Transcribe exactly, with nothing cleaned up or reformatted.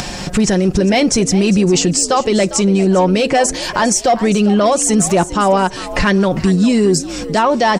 and implement it. Maybe we should stop electing new lawmakers and stop reading laws since their power cannot be used. Dauda